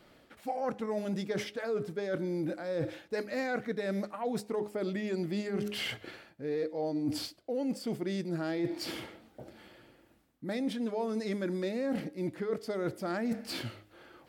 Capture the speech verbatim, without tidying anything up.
Forderungen, die gestellt werden, äh, dem Ärger, dem Ausdruck verliehen wird äh, und Unzufriedenheit. Menschen wollen immer mehr in kürzerer Zeit